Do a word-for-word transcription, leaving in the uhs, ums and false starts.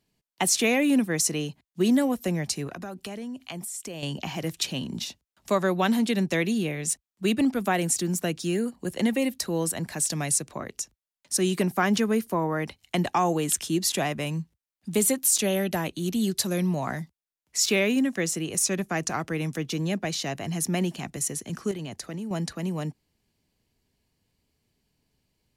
At Strayer University, we know a thing or two about getting and staying ahead of change. For over one hundred thirty years, we've been providing students like you with innovative tools and customized support, so you can find your way forward and always keep striving. Visit strayer dot e d u to learn more. Strayer University is certified to operate in Virginia by Chev and has many campuses, including at twenty-one twenty-one